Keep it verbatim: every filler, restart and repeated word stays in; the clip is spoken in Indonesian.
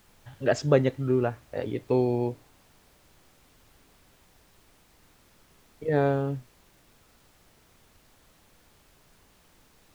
nggak sebanyak dulu lah kayak gitu. Ya.